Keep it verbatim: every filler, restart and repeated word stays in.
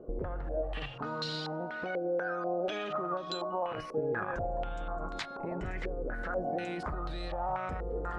E nós vamos fazer isso virar.